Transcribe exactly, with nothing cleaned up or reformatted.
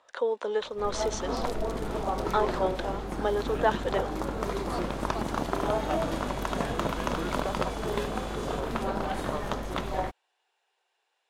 called the little Narcissus. I called her my little daffodil.